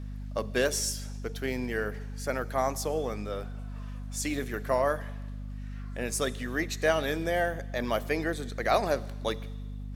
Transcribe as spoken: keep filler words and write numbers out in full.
abyss between your center console and the seat of your car, and it's like you reach down in there and my fingers are just, like I don't have like